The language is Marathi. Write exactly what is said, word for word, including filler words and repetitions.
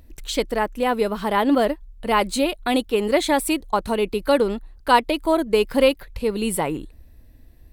क्षेत्रातल्या व्यवहारांवर राज्ये आणि केंद्रशासित ऑथॉरिटीकडून काटेकोर देखरेख ठेवली जाईल.